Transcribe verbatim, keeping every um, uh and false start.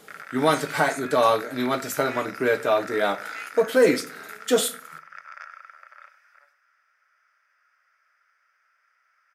You want to pat your dog and you want to tell them what a great dog they are. But please, just